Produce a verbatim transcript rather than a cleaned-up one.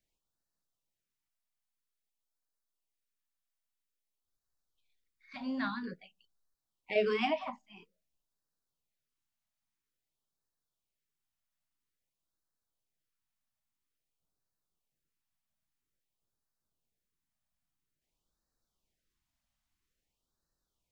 No, no te... Algo debes hacer.